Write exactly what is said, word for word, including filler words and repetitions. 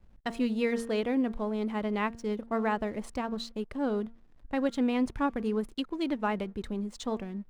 A few years later, Napoleon had enacted, or rather established, a code by which a man's property was equally divided between his children.